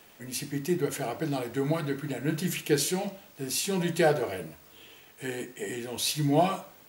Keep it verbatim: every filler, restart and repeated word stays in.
La municipalité doit faire appel dans les deux mois depuis la notification de la décision du théâtre de Rennes. Et, et dans six mois,